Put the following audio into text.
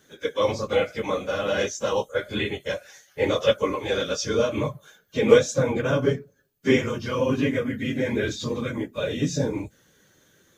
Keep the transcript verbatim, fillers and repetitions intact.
te vamos a tener que mandar a esta otra clínica en otra colonia de la ciudad, ¿no? Que no es tan grave, pero yo llegué a vivir en el sur de mi país, en